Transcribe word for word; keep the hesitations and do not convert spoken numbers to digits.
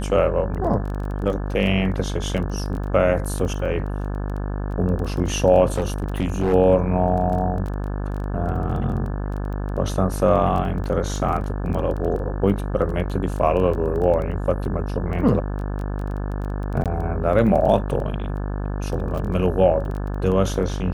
cioè proprio divertente, sei sempre sul pezzo, sei comunque sui social tutto il giorno, eh, abbastanza interessante come lavoro. Poi ti permette di farlo da dove vuoi, infatti maggiormente da, eh, da remoto, insomma me lo godo, devo essere sincero.